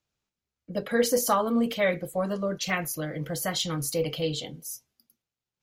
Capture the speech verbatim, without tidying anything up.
The purse is solemnly carried before the Lord Chancellor in procession on state occasions.